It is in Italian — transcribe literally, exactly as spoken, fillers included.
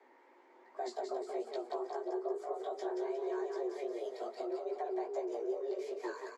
Questo conflitto porta ad un confronto tra me e gli altri infinito che non mi permette di unificare.